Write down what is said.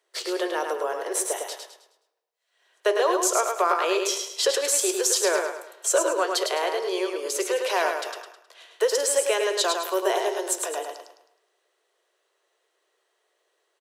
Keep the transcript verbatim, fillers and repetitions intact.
include another one instead. The notes of bar eight should receive a slur, so we want to add a new musical character. This is again a job for the Elements palette.